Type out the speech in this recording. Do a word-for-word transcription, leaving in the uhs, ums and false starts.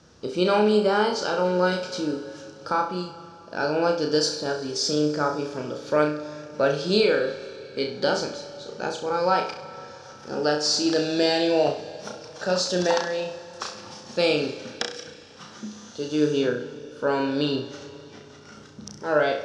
If you know me, guys, I don't like to copy, I don't like the disc to have the same copy from the front, but here it doesn't, so that's what I like. Now let's see the manual. Customary thing to do here from me. Alright.